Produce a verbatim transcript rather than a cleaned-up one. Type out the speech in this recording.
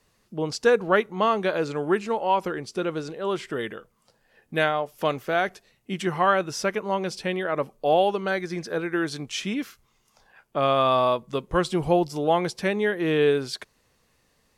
will instead write manga as an original author instead of as an illustrator. Now, fun fact, Ichihara had the second longest tenure out of all the magazine's editors-in-chief. Uh, the person who holds the longest tenure is